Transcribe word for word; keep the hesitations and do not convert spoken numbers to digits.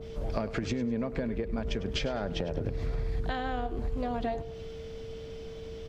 I presume you're not going to get much of a charge out of it? Um, no, I don't.